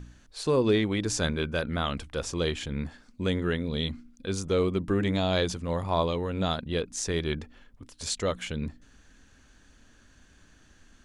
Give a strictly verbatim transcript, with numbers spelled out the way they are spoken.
Slowly we descended that mount of desolation, lingeringly, as though the brooding eyes of Norhala were not yet sated with destruction.